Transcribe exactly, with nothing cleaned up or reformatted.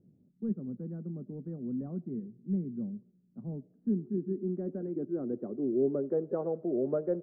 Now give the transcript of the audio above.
为什么增加这么多费用？我了解内容，然后甚至是应该站在一个市场的角度，我们跟交通部，我们跟